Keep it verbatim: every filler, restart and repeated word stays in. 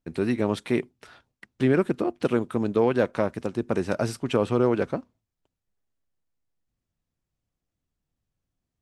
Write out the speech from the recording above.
Entonces, digamos que, primero que todo, te recomiendo Boyacá. ¿Qué tal te parece? ¿Has escuchado sobre Boyacá?